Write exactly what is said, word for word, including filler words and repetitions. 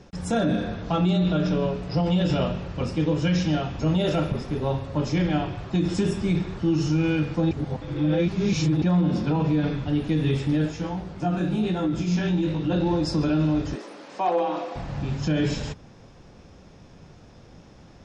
Chcemy pamiętać o żołnierzach Polskiego Września, żołnierzach Polskiego Podziemia, tych wszystkich, którzy śmiertelne zdrowiem, a niekiedy śmiercią, zapewnili nam dzisiaj niepodległą i suwerenną ojczyznę. Chwała i cześć